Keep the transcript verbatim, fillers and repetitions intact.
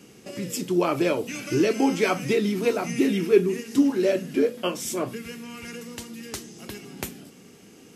petit ou avec les bon Dieu a délivré, l'a délivré nous tous les deux ensemble.